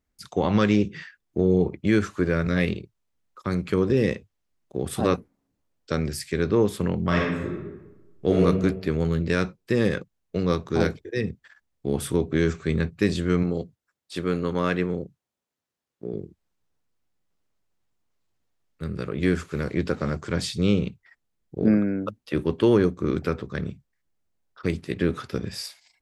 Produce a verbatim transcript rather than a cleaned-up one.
こう、あまり、こう、裕福ではない環境で、こう、育っはい。たんですけれど、そのマイク、音楽っていうものに出会って、音楽はい。だけで、こう、すごく裕福になって、自分も、自分の周りも、こう、なんだろう、裕福な、豊かな暮らしに、こう、なったっうん。ていうことをよく歌とかに書いてる方です。